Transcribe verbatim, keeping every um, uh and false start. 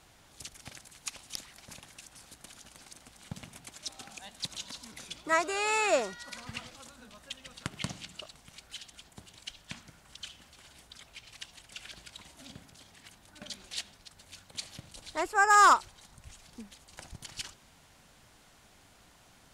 奶弟，来刷了。